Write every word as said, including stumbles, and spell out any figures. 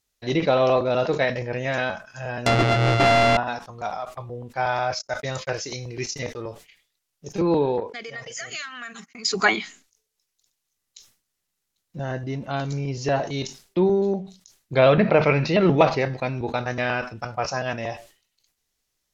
Jadi kalau lo galau tuh kayak dengernya eh, Nadine Amizah atau enggak Pamungkas, tapi yang versi Inggrisnya itu loh. Itu Nadine yang Amizah yang mana yang sukanya? Nadine Amizah itu galau ini preferensinya luas ya, bukan bukan hanya tentang pasangan ya.